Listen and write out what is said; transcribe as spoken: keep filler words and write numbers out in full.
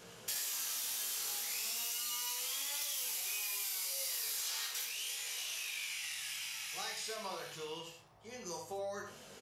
Like some other tools, you can go forward